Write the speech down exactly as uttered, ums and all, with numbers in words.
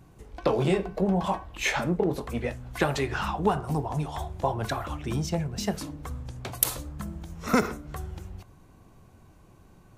抖音公众号全部走一遍，让这个万能的网友帮我们找找林先生的线索。哼。